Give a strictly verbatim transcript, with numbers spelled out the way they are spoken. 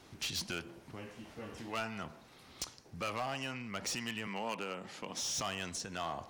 which is the twenty twenty-one Bavarian Maximilian Order for Science and Art.